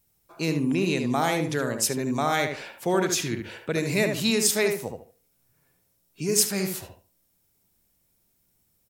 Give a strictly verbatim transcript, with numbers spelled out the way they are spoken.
in me, in my endurance, and in my fortitude, but in him. He is faithful. He is faithful.